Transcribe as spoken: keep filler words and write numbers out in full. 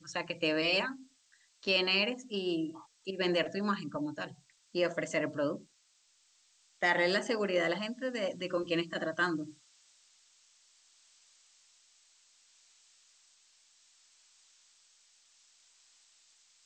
o sea, que te vean quién eres y, y vender tu imagen como tal y ofrecer el producto. Darle la seguridad a la gente de, de con quién está tratando.